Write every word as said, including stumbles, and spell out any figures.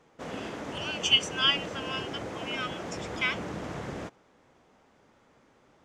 Bunun içerisinde aynı zamanda konuyu anlatırken